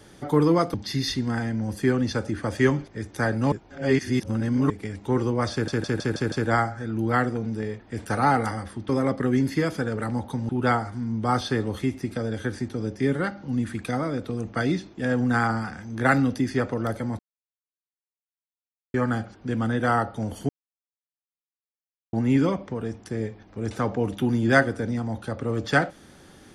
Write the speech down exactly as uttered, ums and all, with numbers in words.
Córdoba, muchísima emoción y satisfacción. Esta enorme edición que Córdoba ser, ser, ser, ser, será el lugar donde estará la, toda la provincia. Celebramos como pura base logística del Ejército de Tierra, unificada de todo el país. Y es una gran noticia por la que hemos de manera conjunta, unidos por este, por esta oportunidad que teníamos que aprovechar.